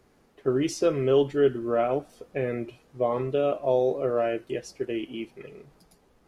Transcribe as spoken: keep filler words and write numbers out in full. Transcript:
Teresa, Mildred, Ralph, and Vonda all arrived yesterday evening.